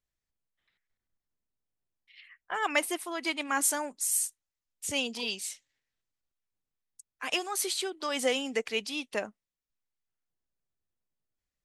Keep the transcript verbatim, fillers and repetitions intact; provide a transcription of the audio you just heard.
Ah, mas você falou de animação. S- Sim, diz. Ah, eu não assisti o dois ainda, acredita?